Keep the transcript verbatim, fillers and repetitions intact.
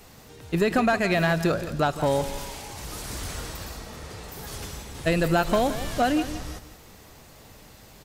If they come back again, I have to black hole. Stay in the black hole, buddy.